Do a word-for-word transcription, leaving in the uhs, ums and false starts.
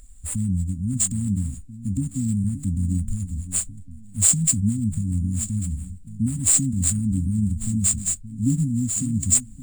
Finally, the old standard, the Brooklyn record of the Republic, a sense of melancholy lost over, not a single zombie roamed the premises, leaving no sign to